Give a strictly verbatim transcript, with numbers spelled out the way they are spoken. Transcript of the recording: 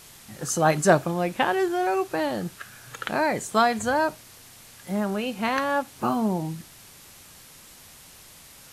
It slides up. I'm like, how does it open? Alright, slides up. And we have, boom,